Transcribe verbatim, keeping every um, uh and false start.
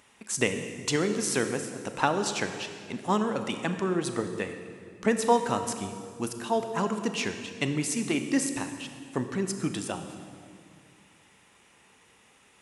Next day, during the service at the palace church in honor of the Emperor's birthday, Prince Volkonsky was called out of the church and received a dispatch from Prince Kutuzov.